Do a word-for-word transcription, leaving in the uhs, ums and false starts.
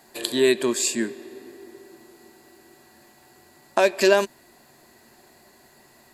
qui est aux cieux. Acclame